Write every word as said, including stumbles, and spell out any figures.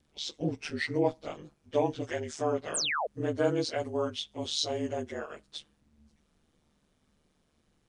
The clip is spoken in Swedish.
Oturslåten Don't Look Any Further med Dennis Edwards och Saida Garrett.